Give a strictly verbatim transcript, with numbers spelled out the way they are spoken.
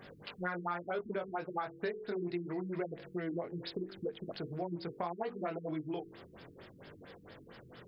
And I opened up Isaiah six, and we reread through not six, but chapters one to five. And I know we've looked